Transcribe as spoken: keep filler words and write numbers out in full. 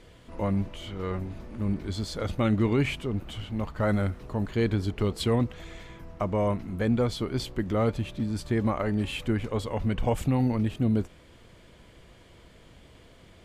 Und äh, nun ist es erstmal ein Gerücht und noch keine konkrete Situation. Aber wenn das so ist, begleite ich dieses Thema eigentlich durchaus auch mit Hoffnung und nicht nur mit